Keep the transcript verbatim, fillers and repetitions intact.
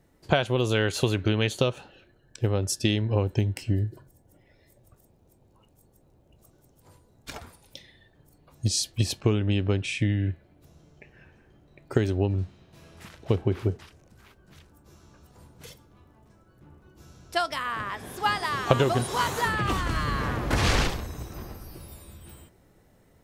Patch, what is there? Supposed to be Blue Mage stuff? You're on Steam. Oh, thank you. You, you spoiled me a bunch, you crazy woman. Wait, wait, wait. Toga, swala, Hadouken.